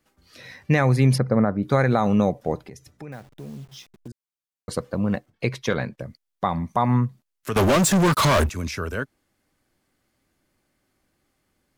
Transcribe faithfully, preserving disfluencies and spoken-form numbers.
Ne auzim săptămâna viitoare la un nou podcast. Până atunci, o săptămână excelentă. Pam, pam! For the ones who work hard to ensure their